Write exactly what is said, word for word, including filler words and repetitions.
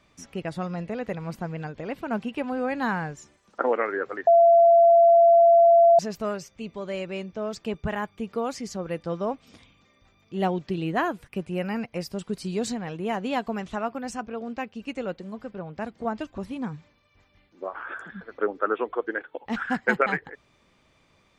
que casualmente le tenemos también al teléfono. Quique, muy buenas. Ah, buenos días, feliz. Estos tipos de eventos, qué prácticos y sobre todo la utilidad que tienen estos cuchillos en el día a día. Comenzaba con esa pregunta, Quique, te lo tengo que preguntar. ¿Cuántos cocina? Bah, preguntarles a un cocinero.